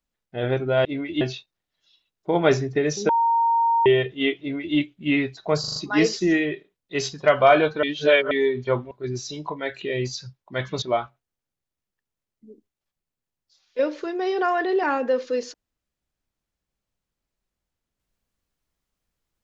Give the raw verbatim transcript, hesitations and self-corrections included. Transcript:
É verdade. E, e- pô, mas interessante. E, e, e, e tu Mas conseguisse esse trabalho através de, de alguma coisa assim? Como é que é isso? Como é que funciona lá? eu fui meio na orelhada, eu fui